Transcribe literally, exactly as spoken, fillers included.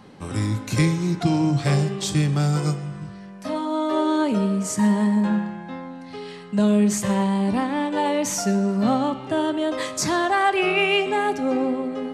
우리 기도했지만 더 이상 널 사랑할 수 없다면 차라리 나도